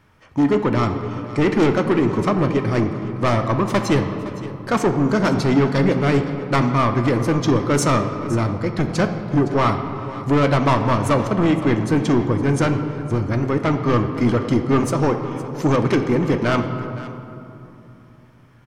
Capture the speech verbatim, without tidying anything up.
nghị quyết của Đảng kế thừa các quy định của pháp luật hiện hành và có bước phát triển, khắc phục các hạn chế yếu kém hiện nay, đảm bảo thực hiện dân chủ ở cơ sở là một cách thực chất, hiệu quả, vừa đảm bảo mở rộng phát huy quyền dân chủ của nhân dân, vừa gắn với tăng cường kỷ luật kỷ cương xã hội phù hợp với thực tiễn Việt Nam.